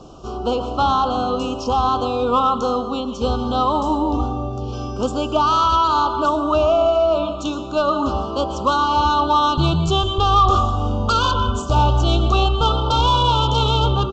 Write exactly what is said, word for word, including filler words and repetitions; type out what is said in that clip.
They follow each other on the wind, you know, 'cause they got nowhere to go. That's why I want you to know